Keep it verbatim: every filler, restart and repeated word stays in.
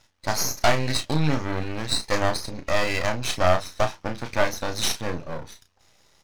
Das ist eigentlich ungewöhnlich, denn aus dem R E M-Schlaf wacht man vergleichsweise schnell auf.